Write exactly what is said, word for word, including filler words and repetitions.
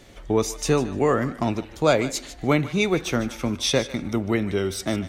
was still warm on the plate when he returned from checking the windows and